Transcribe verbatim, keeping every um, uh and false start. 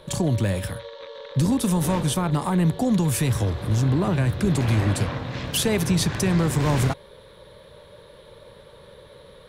Het grondleger. De route van Valkenswaard naar Arnhem komt door Veghel. Dat is een belangrijk punt op die route. Op zeventien september veroverde